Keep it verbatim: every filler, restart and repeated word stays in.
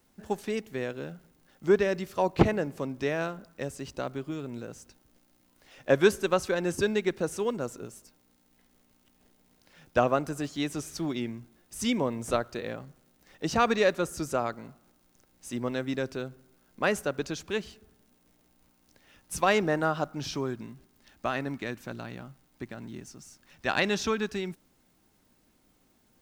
Wenn er Prophet wäre, würde er die Frau kennen, von der er sich da berühren lässt. Er wüsste, was für eine sündige Person das ist. Da wandte sich Jesus zu ihm. Simon, sagte er, ich habe dir etwas zu sagen. Simon erwiderte, Meister, bitte sprich. Zwei Männer hatten Schulden bei einem Geldverleiher, begann Jesus. Der eine schuldete ihm